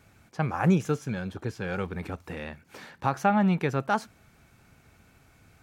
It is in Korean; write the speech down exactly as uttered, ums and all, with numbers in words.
참 많이 있었으면 좋겠어요. 여러분의 곁에. 박상아님께서 따수